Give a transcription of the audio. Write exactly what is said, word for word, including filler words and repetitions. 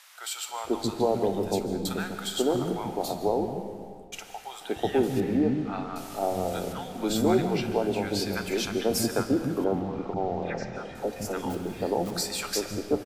Que ce soit dans un documentation personnelle, que ce soit à voix haute, je te propose de lire le nombre de fois l'évangile de Matthieu, c'est vingt-huit chapitres, c'est l'un des plus grands textes du Testament, donc c'est sur ces